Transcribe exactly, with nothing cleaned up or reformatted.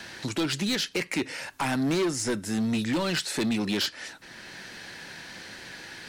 Nos dois dias é que, à mesa de milhões de famílias